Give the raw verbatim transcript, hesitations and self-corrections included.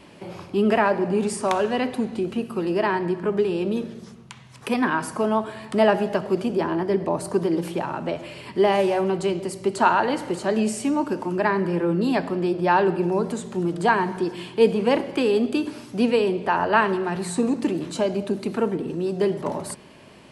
in grado di risolvere tutti i piccoli grandi problemi che nascono nella vita quotidiana del Bosco delle Fiabe. Lei è un agente speciale, specialissimo, che con grande ironia, con dei dialoghi molto spumeggianti e divertenti, diventa l'anima risolutrice di tutti i problemi del bosco.